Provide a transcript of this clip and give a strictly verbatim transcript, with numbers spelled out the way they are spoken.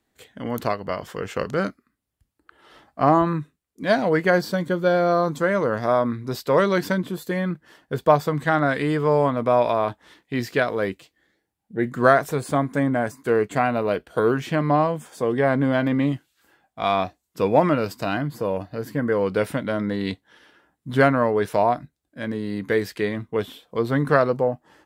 and we'll talk about it for a short bit. Um, yeah, what do you guys think of the uh, trailer? Um, the story looks interesting. It's about some kind of evil, and about, uh, he's got, like, regrets of something that they're trying to, like, purge him of. So we got a new enemy. Uh, it's a woman this time, so it's going to be a little different than the general we fought in the base game, which was incredible.